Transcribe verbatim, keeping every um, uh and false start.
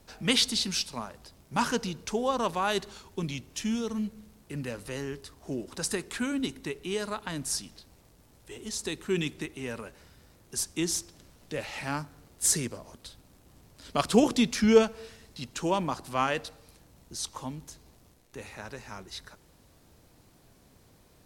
mächtig im Streit. Mache die Tore weit und die Türen in der Welt hoch, dass der König der Ehre einzieht. Wer ist der König der Ehre? Es ist der Herr Zebaoth. Macht hoch die Tür, die Tor macht weit, es kommt der Herr der Herrlichkeit.